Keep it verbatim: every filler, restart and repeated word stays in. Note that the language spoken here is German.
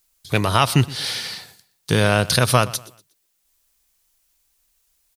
Bremerhaven. Der Treffer hat